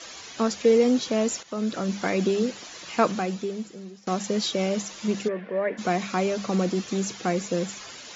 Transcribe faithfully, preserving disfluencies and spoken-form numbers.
Australian shares firmed on Friday, helped by gains in resources shares which were buoyed by higher commodities prices.